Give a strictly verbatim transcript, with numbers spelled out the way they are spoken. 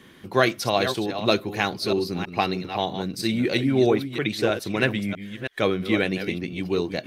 great ties to local councils and planning departments. Are you are you always pretty certain whenever you go and view anything that you will get